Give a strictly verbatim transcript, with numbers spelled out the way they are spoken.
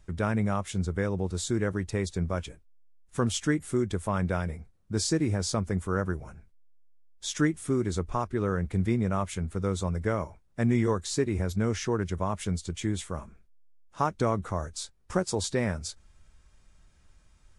Dining options available to suit every taste and budget. From street food to fine dining, the city has something for everyone. Street food is a popular and convenient option for those on the go, and New York City has no shortage of options to choose from. Hot dog carts, pretzel stands,